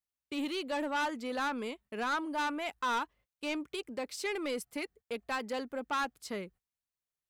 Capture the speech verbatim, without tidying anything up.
टिहरी गढ़वाल जिलामे राम गाममे आ केम्प्टीक दक्षिणमे स्थित एकटा जलप्रपात छै।